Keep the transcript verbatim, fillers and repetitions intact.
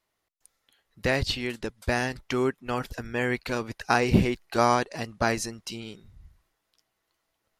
That year the band toured North America with Eyehategod and Byzantine.